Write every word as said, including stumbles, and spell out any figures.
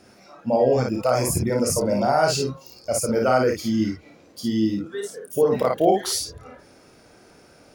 uma honra de estar recebendo essa homenagem, essa medalha que, que foram para poucos,